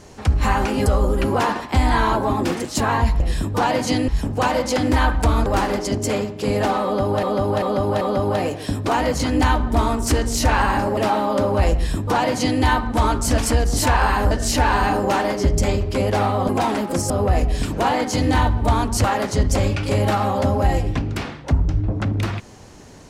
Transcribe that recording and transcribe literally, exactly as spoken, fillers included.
How you so do I, and I wanted to try. Why did you, why did you not want, why did you take it all away, all away, all away, all away? Why did you not want to try it all away? Why did you not want to, to try, to try? Why did you take it all, want it was away? Why did you not want to, why did you take it all away?